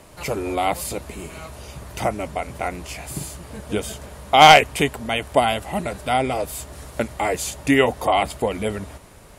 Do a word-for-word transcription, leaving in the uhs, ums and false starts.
philosophy, ton abundantious. Just, I take my five hundred dollars and I steal cars for a living.